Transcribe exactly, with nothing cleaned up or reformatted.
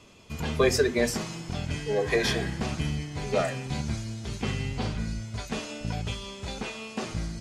Place it against the location desired.